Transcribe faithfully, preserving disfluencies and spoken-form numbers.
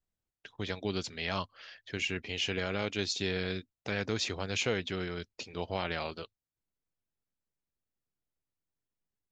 互相过得怎么样，就是平时聊聊这些大家都喜欢的事儿，就有挺多话聊的。